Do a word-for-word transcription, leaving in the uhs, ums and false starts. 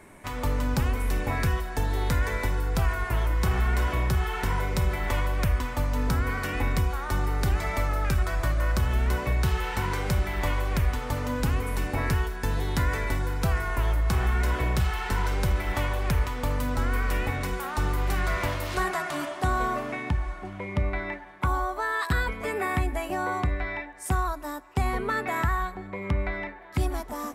まだ